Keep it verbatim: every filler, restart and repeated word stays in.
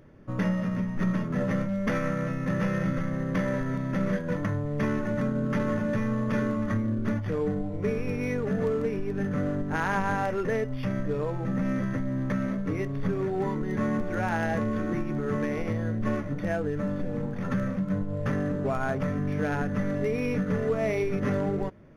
Told me you were leaving, I'd let you go. It's a woman's right to leave her man and tell him so. Why you tried to sneak away, no one